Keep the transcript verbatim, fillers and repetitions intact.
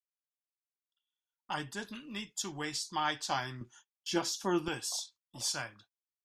"I didn't need to waste my time just for this," he said.